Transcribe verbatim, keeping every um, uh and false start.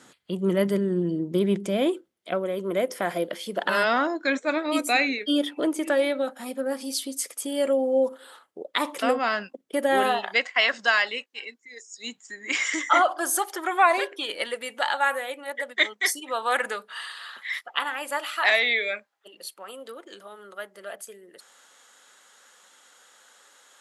عيد ميلاد البيبي بتاعي، أول عيد ميلاد، فهيبقى في بقى آه، كل سنة وهو sweets طيب. كتير وأنتِ طيبة، هيبقى بقى في sweets كتير و وأكل طبعًا، وكده. والبيت هيفضى عليكِ أنتِ والsweets دي. آه بالضبط، برافو عليكِ، اللي بيتبقى بعد عيد الميلاد ده بيبقى مصيبة برضه. فأنا عايزة ألحق أيوه. الأسبوعين دول اللي هو من لغاية دلوقتي ال